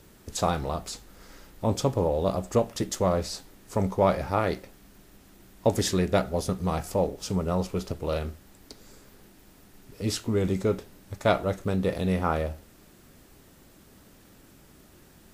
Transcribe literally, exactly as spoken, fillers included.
time lapse. On top of all that, I've dropped it twice from quite a height. Obviously that wasn't my fault, someone else was to blame. It's really good. I can't recommend it any higher.